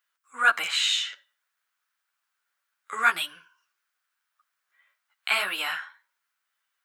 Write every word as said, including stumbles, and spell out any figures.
Rubbish. Running. Area.